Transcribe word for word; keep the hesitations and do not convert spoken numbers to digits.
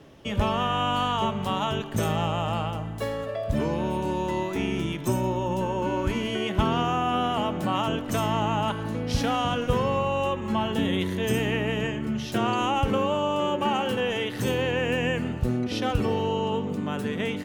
המלכה בואי בואי המלכה שלום עליכם שלום עליכם שלום עליכם